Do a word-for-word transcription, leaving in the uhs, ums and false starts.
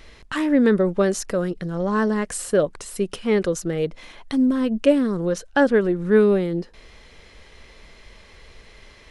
I remember once going in a lilac silk to see candles made, and my gown was utterly ruined.